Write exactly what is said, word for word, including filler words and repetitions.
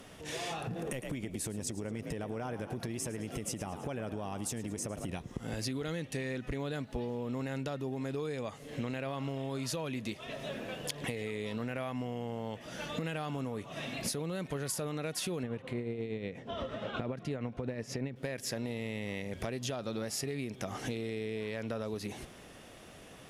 È qui che bisogna sicuramente lavorare dal punto di vista dell'intensità. Qual è la tua visione di questa partita? Eh, sicuramente il primo tempo non è andato come doveva, non eravamo i soliti e non eravamo, non eravamo noi. Il secondo tempo c'è stata una reazione perché la partita non poteva essere né persa né pareggiata, doveva essere vinta e è andata così.